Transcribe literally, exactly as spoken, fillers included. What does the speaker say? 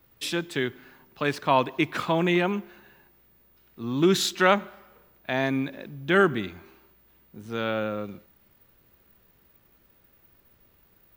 to a place called Iconium, Lystra, and Derbe. The